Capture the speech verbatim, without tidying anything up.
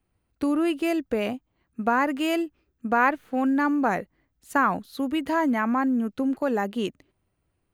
ᱛᱩᱨᱩᱭᱜᱮᱞ ᱯᱮ ,ᱵᱟᱨᱜᱮᱞ ᱵᱟᱨ ᱯᱷᱚᱱ ᱱᱚᱢᱵᱚᱨ ᱥᱟᱣ ᱥᱩᱵᱤᱫᱷ ᱧᱟᱢᱟᱱ ᱧᱩᱛᱩᱢ ᱠᱚ ᱞᱟᱹᱜᱤᱫ